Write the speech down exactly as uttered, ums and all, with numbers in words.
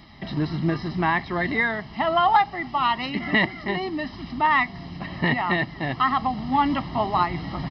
This is Missus Max right here. Hello, everybody. This is me, Missus Max. Yeah, I have a wonderful life.